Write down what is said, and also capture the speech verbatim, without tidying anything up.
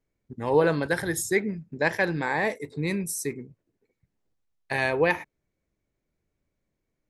ان هو لما دخل السجن دخل معاه اتنين السجن. آه واحد.